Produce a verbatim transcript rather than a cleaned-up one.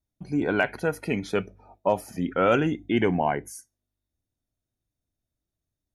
the elective kingship of the early Edomites.